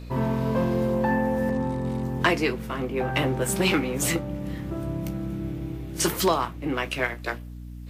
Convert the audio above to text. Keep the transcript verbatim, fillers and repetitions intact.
I do find you endlessly amusing. It's a flaw in my character.